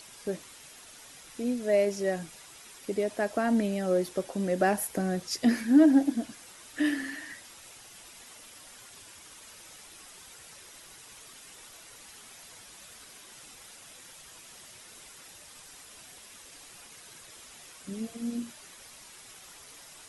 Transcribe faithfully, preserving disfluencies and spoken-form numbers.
Que inveja. Queria estar com a minha hoje para comer bastante. Hum.